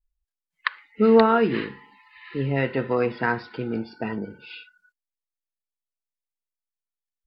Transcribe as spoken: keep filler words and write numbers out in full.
"Who are you?" he heard a voice ask him in Spanish.